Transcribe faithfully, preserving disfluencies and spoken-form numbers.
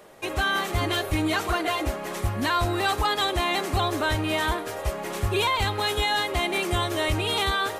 Ibana na finya kwa ndani, na huyo bwana unayemgombania, yeye mwenyewe ananing'ang'ania.